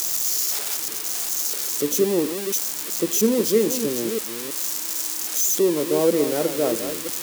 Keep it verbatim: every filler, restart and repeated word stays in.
Почему? Почему женщины что на во время оргазма?